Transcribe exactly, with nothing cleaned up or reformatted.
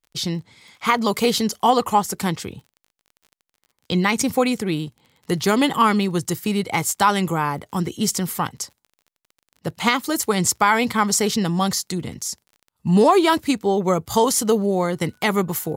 had locations all across the country. In nineteen forty-three, the German army was defeated at Stalingrad on the Eastern Front. The pamphlets were inspiring conversation amongst students. More young people were opposed to the war than ever before.